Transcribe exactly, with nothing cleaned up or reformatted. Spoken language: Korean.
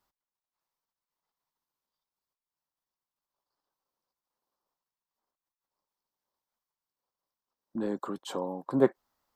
네, 그렇죠. 근데